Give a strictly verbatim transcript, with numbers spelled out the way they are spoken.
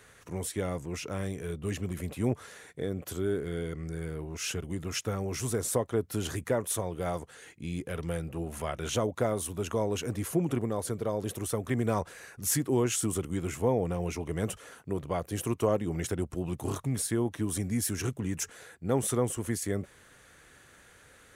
pronunciados em dois mil e vinte e um. Entre os arguidos estão José Sócrates, Ricardo Salgado e Armando Vara. Já o caso das golas antifumo, o Tribunal Central de Instrução Criminal decide hoje se os arguidos vão ou não a julgamento. No debate instrutório, o Ministério Público reconheceu que os indícios recolhidos não serão suficientes